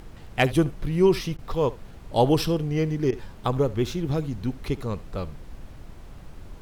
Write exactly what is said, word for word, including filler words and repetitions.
একজন প্রিয় শিক্ষক অবসর নিয়ে নিলে আমরা বেশিরভাগই দুঃখে কাঁদতাম।